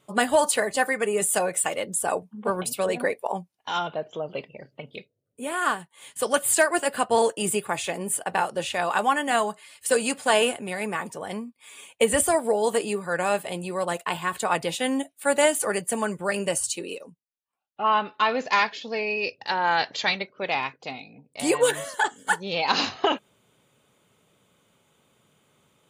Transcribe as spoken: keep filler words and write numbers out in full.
my whole church, everybody is so excited. So we're Thank just really you. grateful. Oh, that's lovely to hear. Thank you. Yeah. So let's start with a couple easy questions about the show. I want to know, so you play Mary Magdalene. Is this a role that you heard of and you were like, I have to audition for this, or did someone bring this to you? Um, I was actually uh, trying to quit acting. And, you yeah.